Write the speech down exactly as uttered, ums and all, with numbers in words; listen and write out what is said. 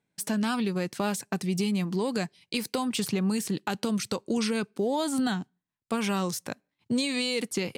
останавливает вас от ведения блога, и в том числе мысль о том, что уже поздно, пожалуйста, не верьте